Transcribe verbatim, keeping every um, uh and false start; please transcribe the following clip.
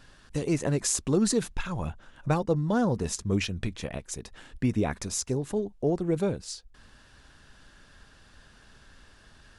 There is an explosive power about the mildest motion picture exit, be the actor skillful or the reverse.